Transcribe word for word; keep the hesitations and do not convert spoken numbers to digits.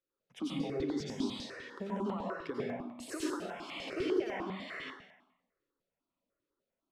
Zum Optimismus. Genau. Super. Gut, ja.